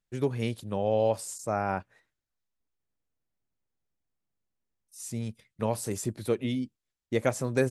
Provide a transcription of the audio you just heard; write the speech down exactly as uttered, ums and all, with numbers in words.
Do Hank, nossa, sim, nossa, esse episódio. E, e aquela cena do